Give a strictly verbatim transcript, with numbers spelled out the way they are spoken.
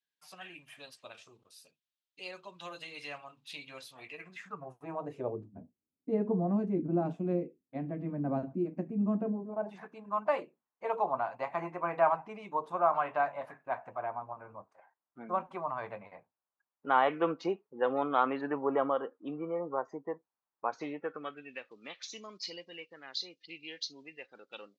Personally influence করা শুরু করছে। এরকম ধরো যে এই যে যেমন থ্রি ইডিয়টস মুভিটা এটা কিন্তু শুধু মুভির মধ্যে সীমাবদ্ধ নয়। এরকম মনে হয় যে এগুলো আসলে এন্টারটেইনমেন্ট না, বা একটা তিন ঘন্টার মুভি মানে সেটা তিন ঘন্টাই এরকমও না, দেখা যেতে পারে এটা আমার তিরিশ বছর আমার এটা এফেক্ট রাখতে পারে আমার মনের মধ্যে। হুম। তোমার কি মনে হয় এটা নিয়ে? না, একদম ঠিক। যেমন আমি যদি বলি আমার ইঞ্জিনিয়ারিং ভার্সিটিতে ভার্সিটিতে তোমার যদি দেখো ম্যাক্সিমাম ছেলে পেলে এখানে আসে এই থ্রি ইডিয়টস মুভি দেখার কারণে।